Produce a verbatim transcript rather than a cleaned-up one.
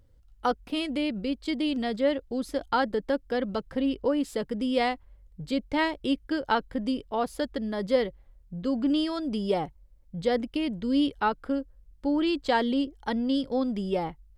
अक्खें दे बिच्च दी नजर उस हद्द तक्कर बक्खरी होई सकदी ऐ जित्थै इक अक्ख दी औसत नजर दुगनी होंदी ऐ जद् के दूई अक्ख पूरी चाल्ली अन्नी होंदी ऐ।